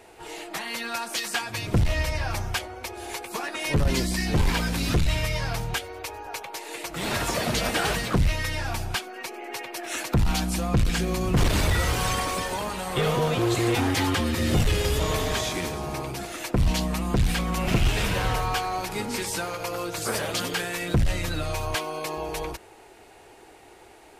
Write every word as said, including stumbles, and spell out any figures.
So just tell them ain't lay low.